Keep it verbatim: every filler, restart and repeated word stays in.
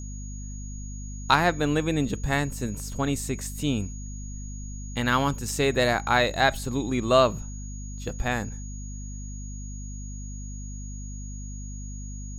I have been living in Japan since twenty sixteen, and I want to say that I absolutely love Japan.